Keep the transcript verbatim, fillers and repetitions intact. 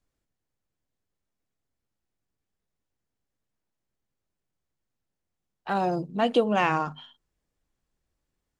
Ờ, nói chung là